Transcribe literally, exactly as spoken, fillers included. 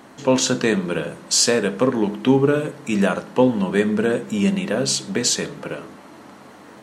Pel setembre, cera per l'octubre i llard pel novembre i aniràs bé sempre.